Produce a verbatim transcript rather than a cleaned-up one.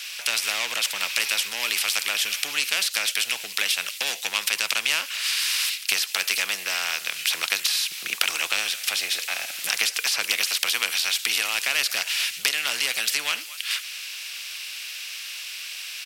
d'obres quan apretes molt i fas declaracions públiques que després no compleixen, o com han fet a Premià, que és pràcticament de... Em sembla que ens... I perdoneu que faci aquest, servir aquesta expressió, perquè s'espigen a la cara, és que venen el dia que ens diuen